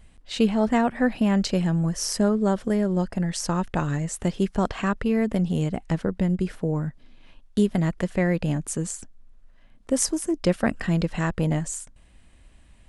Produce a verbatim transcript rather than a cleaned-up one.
She held out her hand to him with so lovely a look in her soft eyes that he felt happier than he had ever been before, even at the fairy dances. This was a different kind of happiness.